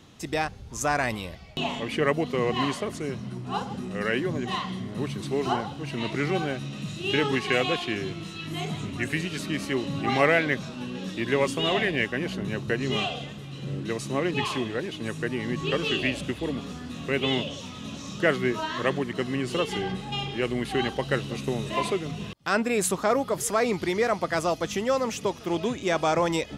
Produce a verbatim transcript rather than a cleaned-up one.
тебя заранее. Вообще работа в администрации района очень сложная, очень напряженная, требующая отдачи и физических сил, и моральных. И для восстановления, конечно, необходимо, для восстановления этих сил, конечно, необходимо иметь хорошую физическую форму. Поэтому каждый работник администрации, я думаю, сегодня покажет, на что он способен. Андрей Сухоруков своим примером показал подчиненным, что к труду и обороне